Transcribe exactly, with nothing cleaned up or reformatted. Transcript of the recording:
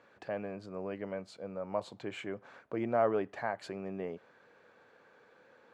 tendons and the ligaments and the muscle tissue, but you're not really taxing the knee.